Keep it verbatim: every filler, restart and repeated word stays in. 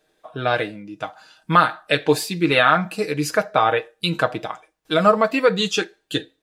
la rendita, ma è possibile anche riscattare in capitale. La normativa dice che